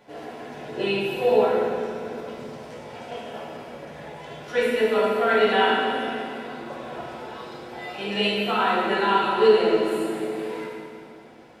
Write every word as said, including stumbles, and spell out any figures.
Lane four, Christopher Ferdinand. In lane five, Delano Williams.